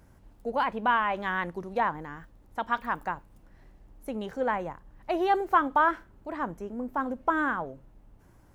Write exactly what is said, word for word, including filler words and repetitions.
กูก็อธิบายงานกูทุกอย่างเลยนะสักพักถามกลับสิ่งนี้คืออะไรอ่ะไอ้เฮียมึงฟังปะกูถามจริงมึงฟังหรือเปล่า